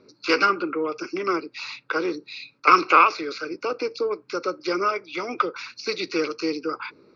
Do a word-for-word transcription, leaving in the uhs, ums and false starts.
Jedam to do at nimari kare tam tas yo sarita te to jana yonk sijitero terido